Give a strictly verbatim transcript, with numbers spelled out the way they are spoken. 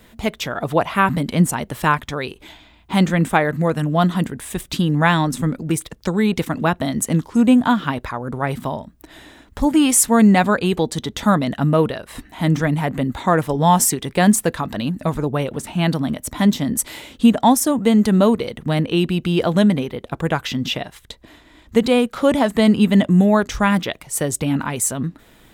picture of what happened inside the factory. Hendren fired more than one hundred fifteen rounds from at least three different weapons, including a high-powered rifle. Police were never able to determine a motive. Hendren had been part of a lawsuit against the company over the way it was handling its pensions. He'd also been demoted when A B B eliminated a production shift. The day could have been even more tragic, says Dan Isom.